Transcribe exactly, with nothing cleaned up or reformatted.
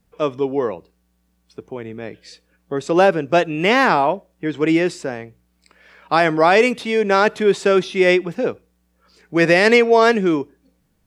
of the world. That's the point he makes. Verse eleven, but now, here's what he is saying. I am writing to you not to associate with who? With anyone who